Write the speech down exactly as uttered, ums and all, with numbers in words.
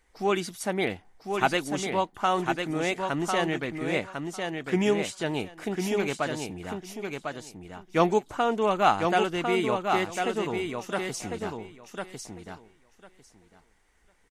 구월 이십삼일 사백오십억 파운드 규모의 감세안을 발표해 금융시장이 큰 충격에 빠졌습니다. 큰 충격에 빠졌습니다. 영국 파운드화가 달러 대비 역대 최저로 추락했습니다. 추락했습니다.